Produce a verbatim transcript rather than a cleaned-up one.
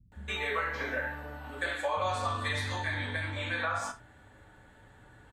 Enabled children. You can follow us on Facebook and you can email us